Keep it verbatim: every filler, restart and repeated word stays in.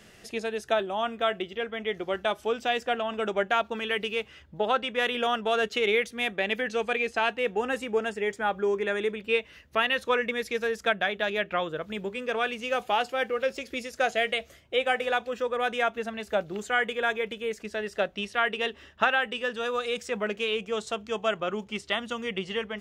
इसके साथ इसका लॉन का डिजिटल प्रिंटेड दुपट्टा, फुल साइज का लॉन का दुपट्टा आपको मिल रहा है, ठीक है। बहुत ही प्यारी लॉन, बहुत अच्छे रेट्स में, बेनिफिट्स ऑफर के साथ है, बोनस ही बोनस रेट्स में आप लोगों के लिए अवेलेबल किए फाइनेंस क्वालिटी में। इसके साथ इसका डाइट आ गया ट्राउजर, अपनी बुकिंग करवा लीजिएगा fast fire. Total six pieces का सेट है, एक आर्टिकल आपको शो करवा दिया आपके सामने, इसका दूसरा आर्टिकल आ गया, ठीक है। इसके साथ इसका तीसरा आर्टिकल, हर आर्टिकल जो है वो एक से बढ़ के एक, सबके ऊपर बरूक की स्टैम्प्स होंगी, डिजिटल